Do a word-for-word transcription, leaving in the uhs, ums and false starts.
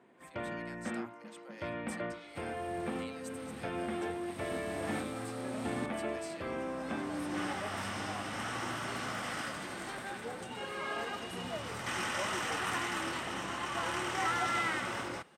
Philip, så vil jeg gerne starte med at spørge ind til de her A-listers, der har været til Mads.